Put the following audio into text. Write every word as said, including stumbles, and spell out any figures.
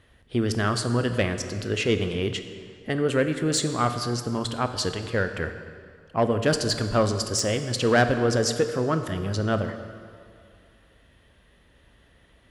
He was now somewhat advanced into the shaving age, and was ready to assume offices the most opposite in character, although justice compels us to say Mister Rabbit was as fit for one thing as another.